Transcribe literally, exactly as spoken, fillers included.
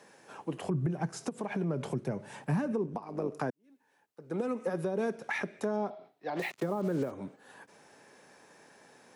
وتدخل بالعكس تفرح لما دخلتها. هذا البعض القليل قدمنا لهم اعذارات حتى يعني احتراما لهم.